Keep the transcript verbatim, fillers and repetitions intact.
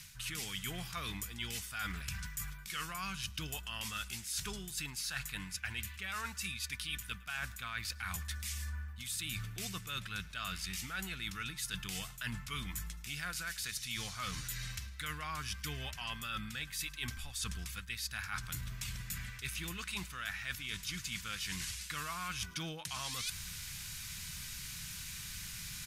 Secure your home and your family. Garage Door Armor installs in seconds, and it guarantees to keep the bad guys out. You see, all the burglar does is manually release the door and boom, he has access to your home. Garage Door Armor makes it impossible for this to happen. If you're looking for a heavier duty version, Garage Door Armor